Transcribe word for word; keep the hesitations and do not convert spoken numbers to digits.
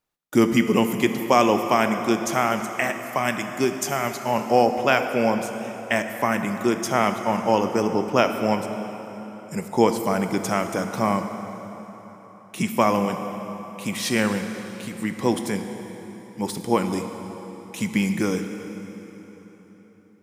Good people, don't forget to follow Finding Good Times at Finding Good Times on all platforms, at Finding Good Times on all available platforms, and of course, finding good times dot com. Keep following, keep sharing, keep reposting. Most importantly, keep being good.